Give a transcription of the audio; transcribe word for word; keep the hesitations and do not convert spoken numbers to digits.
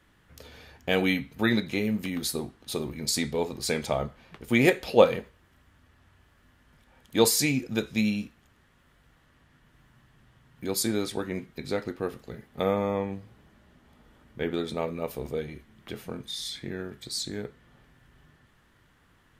And we bring the game view so, so that we can see both at the same time. If we hit play, you'll see that the you'll see that it's working exactly perfectly. Um, maybe there's not enough of a difference here to see it.